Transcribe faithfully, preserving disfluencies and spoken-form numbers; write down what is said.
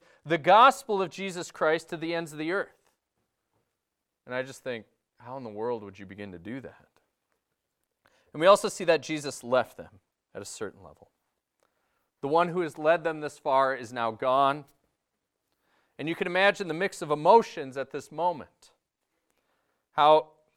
the gospel of Jesus Christ to the ends of the earth. And I just think, how in the world would you begin to do that? And we also see that Jesus left them at a certain level. The one who has led them this far is now gone. And you can imagine the mix of emotions at this moment. How